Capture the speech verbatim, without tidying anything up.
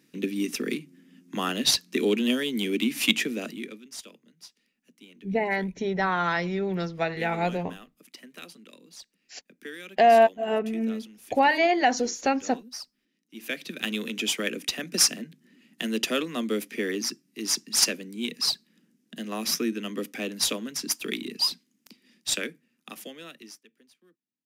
end of year three minus the ordinary annuity future value of installments at the end of year venti, dai, uno sbagliato. Of ten thousand dollars. A periodic installment of two thousand fifty dollars. Qual è la sostanza? The effective annual interest rate of ten percent and the total number of periods is seven years. And lastly, the number of paid installments is three years. So our formula is the principal